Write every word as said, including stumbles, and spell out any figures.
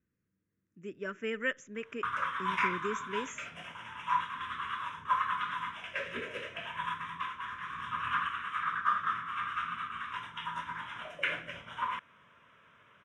Did your favorites make it into this list?